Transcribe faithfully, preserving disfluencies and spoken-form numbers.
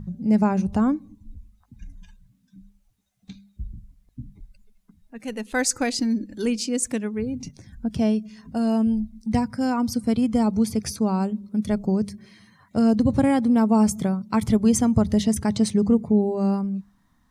ne va ajuta. Okay, the first question Licia is going to read. Ok. Um, dacă am suferit de abuz sexual în trecut, uh, după părerea dumneavoastră, ar trebui să împărtășesc acest lucru cu uh,